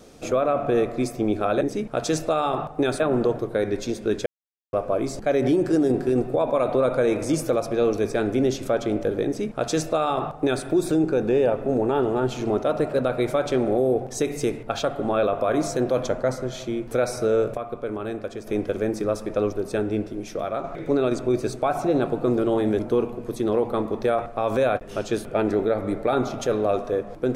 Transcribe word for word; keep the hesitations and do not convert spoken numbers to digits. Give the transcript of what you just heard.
Și oara pe Cristi Mihalenții, acesta ne-a un doctor care e de cincisprezece ani la Paris, care din când în când, cu aparatura care există la Spitalul Județean, vine și face intervenții. Acesta ne-a spus încă de acum un an, un an și jumătate, că dacă îi facem o secție așa cum are la Paris, se întoarce acasă și vrea să facă permanent aceste intervenții la Spitalul Județean din Timișoara. Punem la dispoziție spațiile, ne apucăm de un nou inventor, cu puțin noroc am putea avea acest angiograf biplan și celelalte.